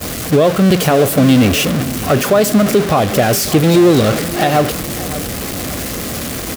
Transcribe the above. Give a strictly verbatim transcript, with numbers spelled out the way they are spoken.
Welcome to California Nation, our twice monthly podcast giving you a look at how